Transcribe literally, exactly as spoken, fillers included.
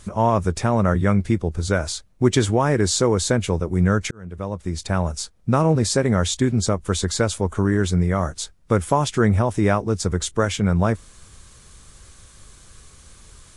awe of the talent our young people possess, which is why it is so essential that we nurture and develop these talents, not only setting our students up for successful careers in the arts, but fostering healthy outlets of expression and life.